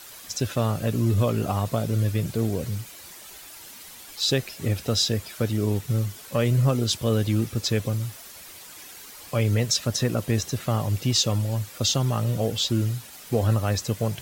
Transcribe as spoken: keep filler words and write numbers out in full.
for at udholde arbejdet med vinterurten. Sæk efter sæk får de åbnet, og indholdet spreder de ud på tæpperne. Og imens fortæller bedstefar om de somre for så mange år siden, hvor han rejste rundt